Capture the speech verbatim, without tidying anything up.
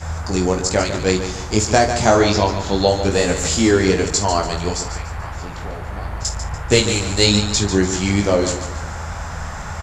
what it's going to be. If that carries on for longer than a period of time, and you're saying roughly twelve months, then you need to review those